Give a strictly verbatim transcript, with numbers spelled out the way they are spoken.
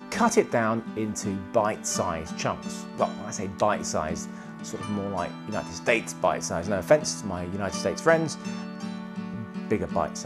Cut it down into bite-sized chunks. Well, when I say bite-sized, sort of more like United States bite-sized. No offense to my United States friends, bigger bite-sized.